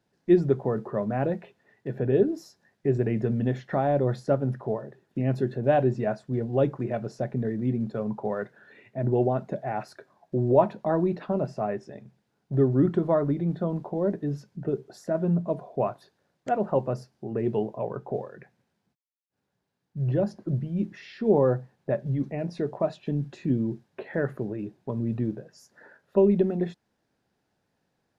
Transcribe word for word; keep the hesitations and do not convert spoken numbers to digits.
Is the chord chromatic? If it is, is it a diminished triad or seventh chord? If the answer to that is yes, we likely have a secondary leading tone chord, and we'll want to ask, what are we tonicizing? The root of our leading tone chord is the seven of what? That'll help us label our chord. Just be sure that you answer question two carefully when we do this. Fully diminished